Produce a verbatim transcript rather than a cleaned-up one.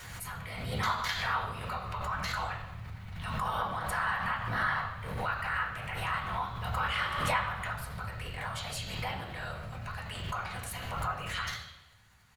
สามเดือนนี้เนาะเราอยู่กับอุปกรณ์ไปก่อนแล้วก็หมอจะนัดมาดูอาการเป็นระยะเนาะแล้วก็ถ้าทุกอย่างมันกลับสู่ปกติเราใช้ชีวิตได้เหมือนเดิมปกติก่อนที่เราจะใส่อุปกรณ์เลยค่ะ